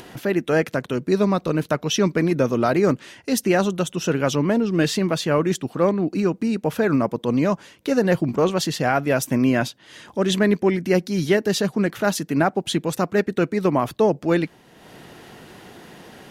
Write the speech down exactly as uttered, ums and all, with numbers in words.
φέρει το έκτακτο επίδομα των επτακόσια πενήντα δολαρίων, εστιάζοντας τους εργαζομένους με σύμβαση αορίστου χρόνου, οι οποίοι υποφέρουν από τον ιό και δεν έχουν πρόσβαση σε άδεια ασθενείας. Ορισμένοι πολιτιακοί ηγέτες έχουν εκφράσει την άποψη πως θα πρέπει το επίδομα αυτό, που έληξε